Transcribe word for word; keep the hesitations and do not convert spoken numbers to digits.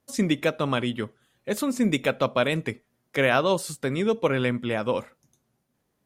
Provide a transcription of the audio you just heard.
Sindicato amarillo: es un sindicato aparente, creado o sostenido por el empleador.